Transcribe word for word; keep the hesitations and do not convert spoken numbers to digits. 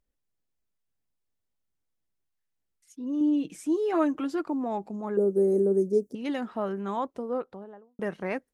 Sí, sí, o incluso como como lo de lo de Jake Gyllenhaal, ¿no? Todo todo el álbum de Red.